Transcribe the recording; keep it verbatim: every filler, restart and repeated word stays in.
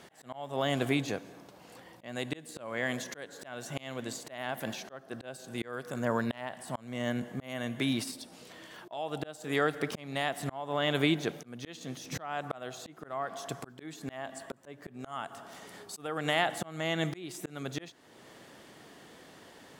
in all the land of Egypt. And they did so. Aaron stretched out his hand with his staff and struck the dust of the earth, and there were gnats on men, man and beast. All the dust of the earth became gnats in all the land of Egypt. The magicians tried by their secret arts to produce gnats, but they could not. So there were gnats on man and beast. Then the magician